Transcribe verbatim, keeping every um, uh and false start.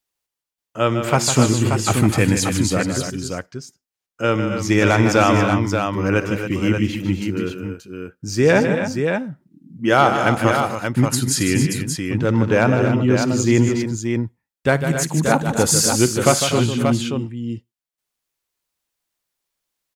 Ähm, fast schon so Affentennis, wie du sagtest. Wie du sagtest. Ähm, sehr langsam, sehr langsam, relativ behäbig, behäbig und äh, sehr, sehr, ja, einfach, einfach mitzuzählen. Und dann moderne Videos gesehen, da geht's gut ab. Das wirkt fast schon, fast schon wie